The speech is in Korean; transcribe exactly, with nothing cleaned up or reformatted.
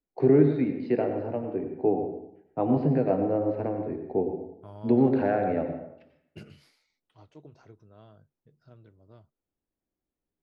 그럴 수 있지라는 사람도 있고, 아무 생각 안 나는 사람도 있고, 아, 너무 다양해요. 아, 조금 다르구나. 사람들마다.